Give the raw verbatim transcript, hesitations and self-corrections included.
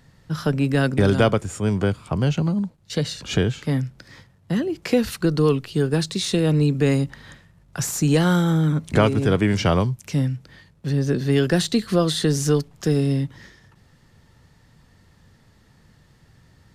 החגיגה הגדולה. ילדה בת עשרים וחמש אמרנו? שש. שש? כן. היה לי כיף גדול, כי הרגשתי שאני בעשייה... גרת בתל אביב עם שלום? כן. והרגשתי כבר שזאת...